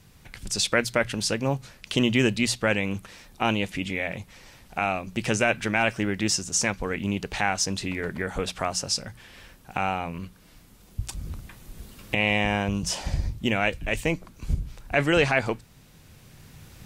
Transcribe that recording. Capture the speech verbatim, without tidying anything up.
If it's a spread spectrum signal, can you do the despreading on E F P G A? Um, because that dramatically reduces the sample rate you need to pass into your, your host processor. Um, and, you know, I, I think I have really high hope